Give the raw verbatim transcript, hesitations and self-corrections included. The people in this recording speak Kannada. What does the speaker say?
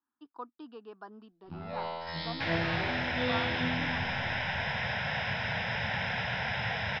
ಕೊಟ್ಟಿಗೆಗೆ ಬಂದಿದ್ದರಿಂದ ದನಗಳಿಗೆ